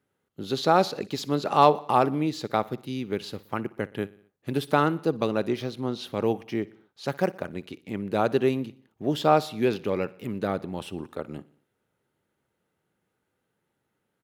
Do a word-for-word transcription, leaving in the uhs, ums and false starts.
زٕ ساس أکِس منٛز آو عالمی ثقافتی ورثہ فنڈ پٮ۪ٹھٕ ہندوستان تہٕ بنگلہ دیشَس منٛز فروغچہِ سکھر کرنٕکہِ اِمدادٕ رٔنگۍ وُہ ساس یو ایس ڈالر اِمداد موصوٗل کرنہٕ۔